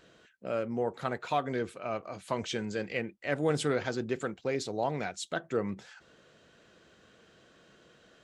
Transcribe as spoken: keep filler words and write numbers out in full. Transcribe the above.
uh, more kind of cognitive uh, functions, and, and everyone sort of has a different place along that spectrum.